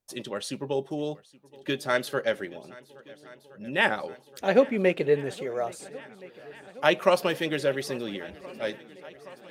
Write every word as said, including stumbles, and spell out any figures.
into our Super Bowl pool. Good times for everyone. Now, I hope you make it in this year, Russ. I cross my fingers every single year. I,